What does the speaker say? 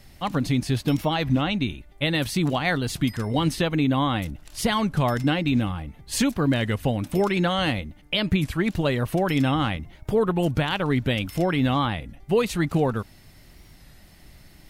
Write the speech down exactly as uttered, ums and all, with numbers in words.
Operating system five ninety, N F C wireless speaker one seventy-nine, sound card ninety-nine, super megaphone forty-nine, M P three player forty-nine, portable battery bank forty-nine, voice recorder